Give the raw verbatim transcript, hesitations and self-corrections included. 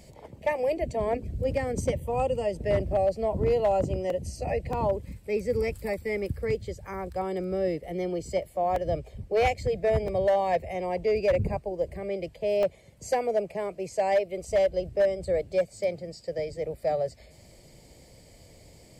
Come winter time, we go and set fire to those burn piles, not realising that it's so cold, these little ectothermic creatures aren't going to move, and then we set fire to them. We actually burn them alive, and I do get a couple that come into care. Some of them can't be saved, and sadly burns are a death sentence to these little fellas.